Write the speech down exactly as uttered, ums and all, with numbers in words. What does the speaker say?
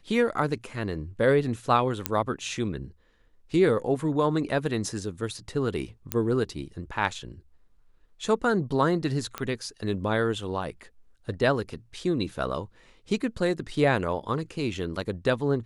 Here are the canon, buried in flowers of Robert Schumann. Here, overwhelming evidences of versatility, virility, and passion. Chopin blinded his critics and admirers alike. A delicate, puny fellow, he could play the piano on occasion like a devil in